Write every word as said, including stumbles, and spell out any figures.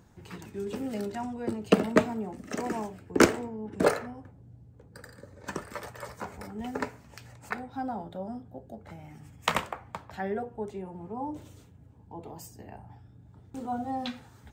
계란. 요즘 냉장고에는 계란판이 없더라고요. 그래서 이거는 또 하나 얻어온 꼬꼬팬 달력꽂이용으로 얻어왔어요. 이거는